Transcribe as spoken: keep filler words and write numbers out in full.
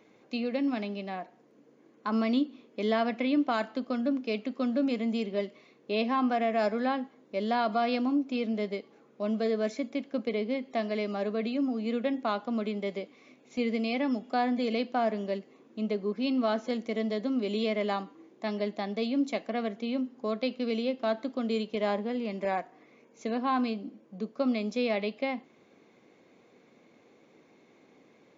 பக்தியுடன் வணங்கினார். அம்மணி, எல்லாவற்றையும் பார்த்து கொண்டும் கேட்டுக்கொண்டும் இருந்தீர்கள். ஏகாம்பரர் அருளால் எல்லா அபாயமும் தீர்ந்தது. ஒன்பது வருஷத்திற்கு பிறகு தங்களை மறுபடியும் உயிருடன் பார்க்க முடிந்தது. சிறிது நேரம் உட்கார்ந்து இளைப்பாருங்கள். இந்த குகையின் வாசல் திறந்ததும் வெளியேறலாம். தங்கள் தந்தையும் சக்கரவர்த்தியும் கோட்டைக்கு வெளியே காத்து கொண்டிருக்கிறார்கள் என்றார். சிவகாமி துக்கம் நெஞ்சை அடைக்க,